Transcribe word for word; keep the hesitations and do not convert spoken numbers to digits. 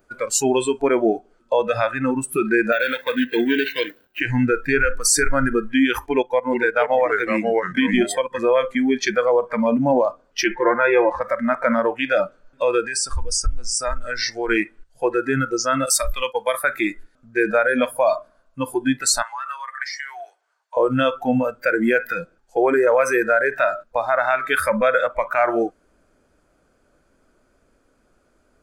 تر څو ورځو پورې وو او د هغې نه وروسته د ادارې لخوا دوی ته وویل شول چې هم د تیره په څېر باندې به دوی خپلو کارونو ته ادامه ورکوي. دوی د یو سوال په ځواب کې وویل چې دغه ورته معلومه وه چې کرونا یوه خطرناکه ناروغي ده او د دې څخه به څنګه ځان ژغوري، خو د دې نه د ځان ساتلو په برخه کې د ادارې لخوا نه خو دوی ته سامان ورکړل شوی او نه کوم تربیت، خو ولې یوازې ادارې ته په هر حال کې خبر پکار وو.